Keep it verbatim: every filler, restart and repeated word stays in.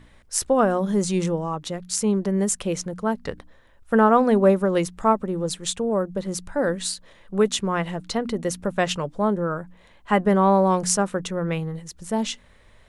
Spoil, his usual object, seemed in this case neglected, for not only Waverley's property was restored, but his purse, which might have tempted this professional plunderer, had been all along suffered to remain in his possession.